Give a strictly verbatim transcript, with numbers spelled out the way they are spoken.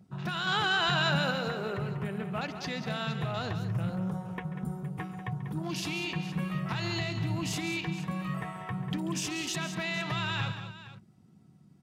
دل برچه داغستان دوشی حل دوشی دوشی شفه